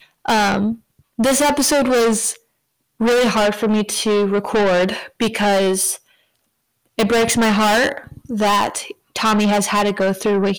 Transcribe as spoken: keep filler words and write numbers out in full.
Um, this episode was really hard for me to record because it breaks my heart that Tommy has had to go through what